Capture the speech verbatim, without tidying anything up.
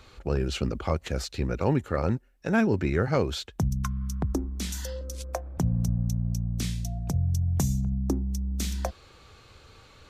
Williams from the podcast team at Omicron, and I will be your host.